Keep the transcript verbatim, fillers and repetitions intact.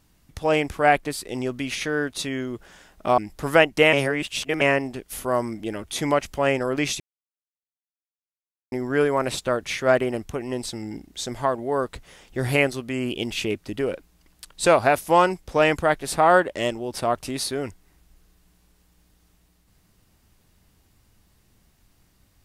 play and practice, and you'll be sure to um, prevent damage and from, you know, too much playing, or at least you really want to start shredding and putting in some, some hard work, your hands will be in shape to do it. So have fun, play and practice hard, and we'll talk to you soon.